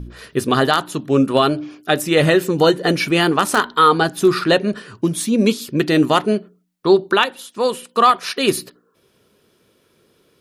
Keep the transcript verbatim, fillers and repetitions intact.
Ist mal da zu bunt worden, als sie ihr helfen wollt, einen schweren Wassereimer zu schleppen und sie mich mit den Worten, »Du bleibst, wo's grad stehst«,